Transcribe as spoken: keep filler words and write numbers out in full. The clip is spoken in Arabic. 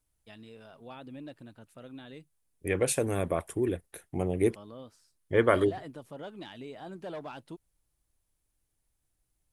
يعني وعد منك انك هتفرجني عليه. يا باشا انا هبعتهولك، ما انا جبت. خلاص. عيب لا عليك. لا، انت فرجني عليه، انا انت لو بعته